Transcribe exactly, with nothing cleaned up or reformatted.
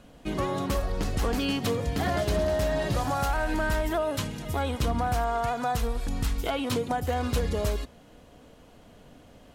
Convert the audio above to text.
Come around my zone, when you come around my zone, yeah, you make my temperature.